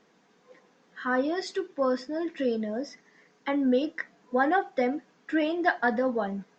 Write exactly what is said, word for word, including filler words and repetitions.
Hires two personal trainers and make one of them train the other one.